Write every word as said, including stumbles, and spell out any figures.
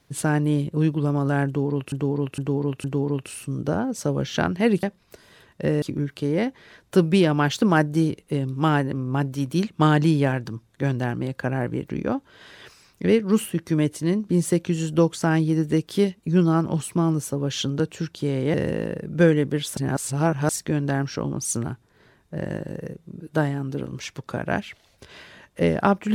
insani uygulamalar doğrultu, doğrultu, doğrultu, doğrultusunda savaşan her iki e, ülkeye tıbbi amaçlı maddi e, mali, maddi değil mali yardım göndermeye karar veriyor. Ve Rus hükümetinin bin sekiz yüz doksan yedideki Yunan-Osmanlı Savaşı'nda Türkiye'ye e, böyle bir sarhas göndermiş olmasına e, dayandırılmış bu karar. E, Abdülhamit